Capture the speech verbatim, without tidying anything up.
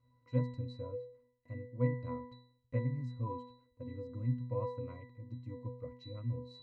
dressed himself, and went out, telling his host that he was going to pass the night at the Duke of Bracciano's.